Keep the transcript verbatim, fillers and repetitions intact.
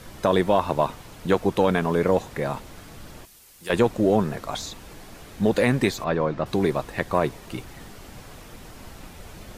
Tämä oli vahva, joku toinen oli rohkea ja joku onnekas. Mut entisajoilta tulivat he kaikki.